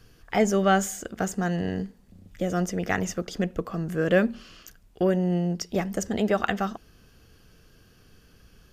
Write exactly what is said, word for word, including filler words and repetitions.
Also was, was man ja sonst irgendwie gar nicht so wirklich mitbekommen würde. Und ja, dass man irgendwie auch einfach